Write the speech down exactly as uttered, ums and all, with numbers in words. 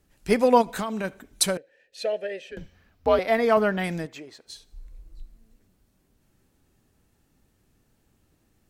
People don't come to, to salvation by any other name than Jesus.